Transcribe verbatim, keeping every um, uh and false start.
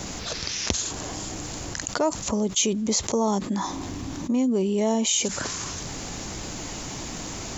как получить бесплатно мега ящик